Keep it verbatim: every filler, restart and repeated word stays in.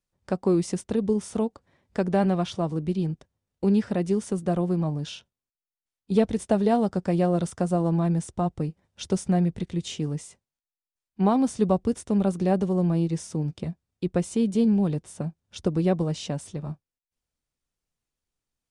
Какой у сестры был срок, когда она вошла в лабиринт? У них родился здоровый малыш. Я представляла, как Аяла рассказала маме с папой, что с нами приключилось. Мама с любопытством разглядывала мои рисунки и по сей день молится, чтобы я была счастлива.